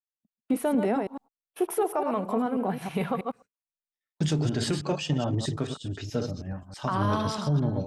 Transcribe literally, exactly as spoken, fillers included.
비싼데요? 숙소 값만큼 하는 거 아니에요? 그쵸. 근데 술값이나 음식값이 좀 비싸잖아요. 사서 뭔가 더 아, 사오는 거.